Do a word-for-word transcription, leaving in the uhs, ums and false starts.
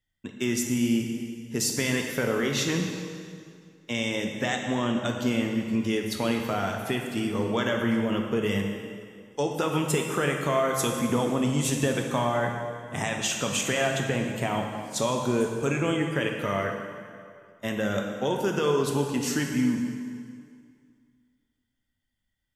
is the Hispanic Federation, and that one, again, you can give twenty-five, fifty, or whatever you want to put in. Both of them take credit cards, so if you don't want to use your debit card and have it come straight out your bank account, it's all good. Put it on your credit card, and uh, both of those will contribute